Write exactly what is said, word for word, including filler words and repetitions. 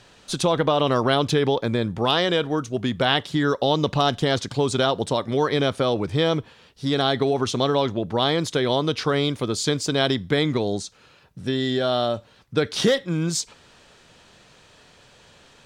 to talk about on our roundtable. And then Brian Edwards will be back here on the podcast to close it out. We'll talk more N F L with him. He and I go over some underdogs. Will Brian stay on the train for the Cincinnati Bengals? The, uh, the Kittens